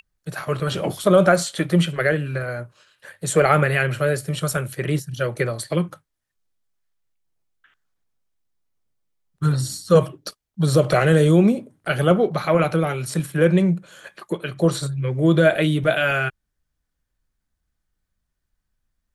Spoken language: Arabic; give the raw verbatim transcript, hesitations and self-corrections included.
بتحاول تمشي، أو خصوصا لو انت عايز تمشي في مجال ال- سوق العمل، يعني مش عايز تمشي مثلا في الريسيرش او كده، اصلا لك. بالظبط بالظبط، يعني انا يومي اغلبه بحاول اعتمد على السيلف ليرنينج، الكورسز الموجوده اي بقى.